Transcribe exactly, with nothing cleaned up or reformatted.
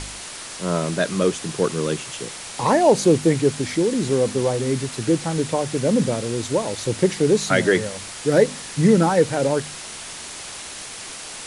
um, that most important relationship. I also think if the shorties are of the right age, it's a good time to talk to them about it as well. So picture this scenario, I agree. Right? You and I have had our